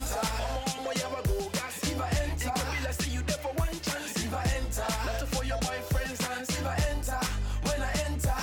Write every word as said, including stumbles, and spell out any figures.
Mama, you ever go gas? If I enter, it can be like say you there for one chance. If I enter, not for your boyfriend's hands. If I enter, when I enter,